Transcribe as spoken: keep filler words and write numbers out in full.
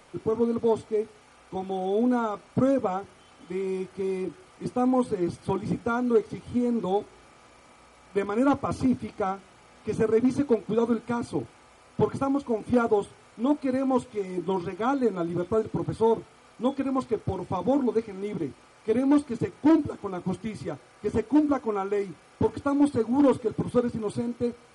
el pueblo del bosque, como una prueba de que estamos eh, solicitando, exigiendo de manera pacífica que se revise con cuidado el caso, porque estamos confiados, no queremos que nos regalen la libertad del profesor, no queremos que por favor lo dejen libre, queremos que se cumpla con la justicia, que se cumpla con la ley, porque estamos seguros que el profesor es inocente